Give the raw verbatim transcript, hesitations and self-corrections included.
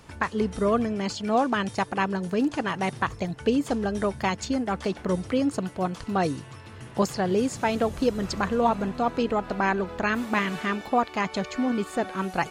បក Liberal និង National បានចាប់ផ្ដើមឡើងវិញខណៈដែលបកទាំងពីរសម្លឹងរកការឈានដល់កិច្ចព្រមព្រៀងសម្ព័ន្ធថ្មីអូស្ត្រាលីស្វែងរកភាពមិនច្បាស់លាស់បន្ទាប់ពីរដ្ឋបាលលោកត្រាំបានហាមឃាត់ការចុះឈ្មោះនិស្សិតអន្តរ